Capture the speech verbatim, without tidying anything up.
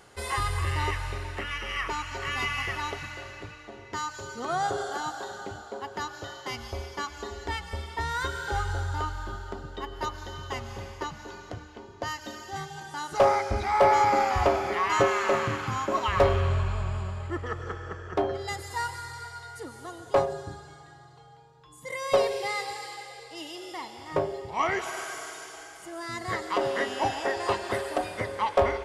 Suara